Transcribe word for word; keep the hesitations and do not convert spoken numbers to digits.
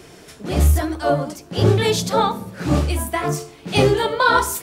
With some old English toff, who is that in the mask?